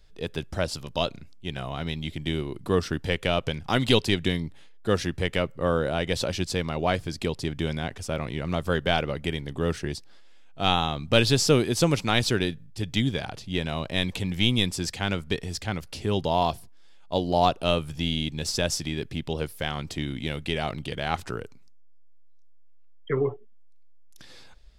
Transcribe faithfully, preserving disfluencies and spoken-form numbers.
at the press of a button. You know, I mean, you can do grocery pickup, and I'm guilty of doing grocery pickup, or I guess I should say my wife is guilty of doing that because I don't, I'm not very bad about getting the groceries. Um, but it's just so, it's so much nicer to, to do that, you know, and convenience is kind of, has kind of killed off a lot of the necessity that people have found to, you know, get out and get after it. Sure.